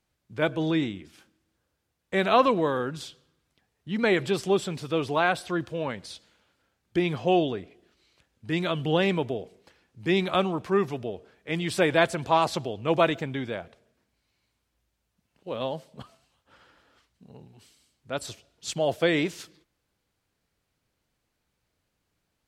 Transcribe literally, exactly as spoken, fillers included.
that believe. In other words, you may have just listened to those last three points: being holy, being unblameable, being unreprovable, and you say, that's impossible. Nobody can do that. Well, that's small faith.